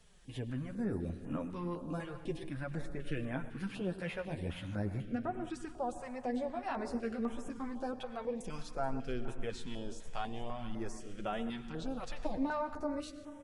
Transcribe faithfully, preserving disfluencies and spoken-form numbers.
Żeby nie było, no bo mają kiepskie zabezpieczenia, zawsze jakaś awaria się znajdzie. Na pewno wszyscy w Polsce i my także obawiamy się tego, bo wszyscy pamiętają Czarnobyl. Z tego czytałem, to jest bezpiecznie, jest tanio, jest wydajnie, także raczej tak. Mało kto myśli